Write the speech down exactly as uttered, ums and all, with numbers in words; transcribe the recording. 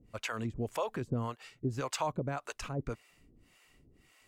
attorneys will focus on is they'll talk about the type of